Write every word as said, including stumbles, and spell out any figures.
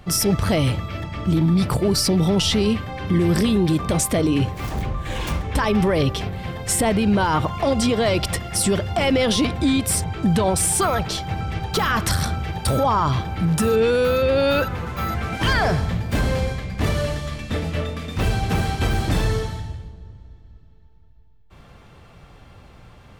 sont prêts, les micros sont branchés, le ring est installé. Time Break, ça démarre en direct sur M R G Hits dans cinq, quatre, trois, deux, un.